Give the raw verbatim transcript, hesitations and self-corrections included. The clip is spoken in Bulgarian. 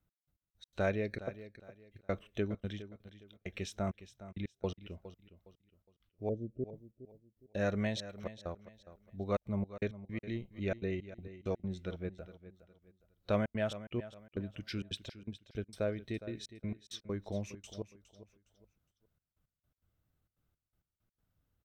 Стария град, както те го наричат Екестан или Лозито. Лозито е арменски квартал, богат на модерни вили и алеи, удобни с дървета. Там е мястото, където чуждестранните представители стигнат свои консулства.